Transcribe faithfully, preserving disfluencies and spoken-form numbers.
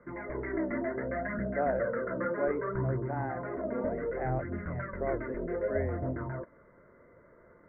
But waste no time in going out and crossing the bridge.